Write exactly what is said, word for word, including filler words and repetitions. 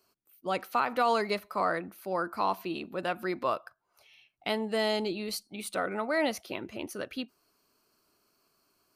like five dollar gift card for coffee with every book. And then you you start an awareness campaign so that people